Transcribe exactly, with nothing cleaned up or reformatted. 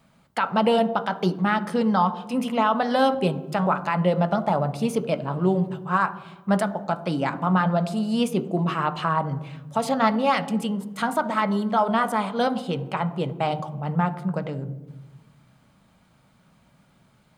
กลับมาเดินปกติมากขึ้นเนาะจริงๆแล้วมันเริ่มเปลี่ยนจังหวะการเดินมาตั้งแต่วันที่สิบเอ็ดแล้วลุงแต่ว่ามันจะปกติอะประมาณวันที่ยี่สิบกุมภาพันธ์เพราะฉะนั้นเนี่ยจริงๆทั้งสัปดาห์นี้เราน่าจะเริ่มเห็นการเปลี่ยนแปลงของมันมากขึ้นกว่าเดิม